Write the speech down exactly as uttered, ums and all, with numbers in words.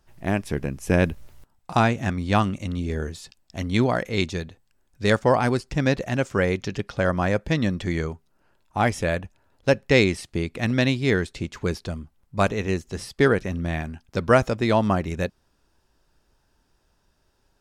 answered and said, I am young in years, and you are aged. Therefore I was timid and afraid to declare my opinion to you. I said, Let days speak, and many years teach wisdom. But it is the spirit in man, the breath of the Almighty, that